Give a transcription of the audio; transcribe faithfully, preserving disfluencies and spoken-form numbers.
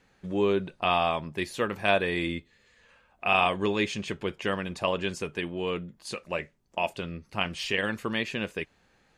would um, they sort of had a uh, relationship with German intelligence that they would so, like oftentimes share information if they